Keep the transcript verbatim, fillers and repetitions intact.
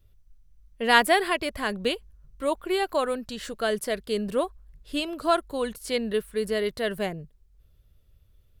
রাজারহাটে থাকবে প্রক্রিয়াকরণ tissue culture কেন্দ্র, হিমঘর কোল্ড চেন রেফ্রিজারেটর ভ্যান